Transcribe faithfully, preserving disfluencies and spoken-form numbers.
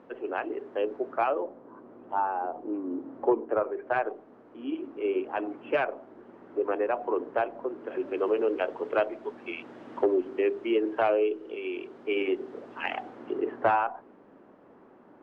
Nacional está enfocado a um, contrarrestar y eh, a luchar de manera frontal contra el fenómeno del narcotráfico que, como usted bien sabe, eh, eh, está